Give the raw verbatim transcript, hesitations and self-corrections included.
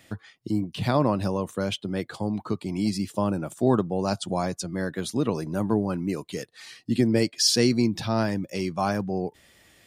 You can count on HelloFresh to make home cooking easy, fun, and affordable. That's why it's America's literally number one meal kit. You can make saving time a viable